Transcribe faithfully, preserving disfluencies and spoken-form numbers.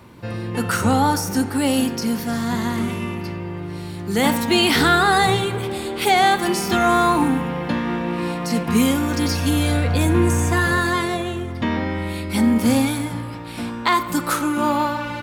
Across the great divide, left behind heaven's throne, to build it here inside. And there at the cross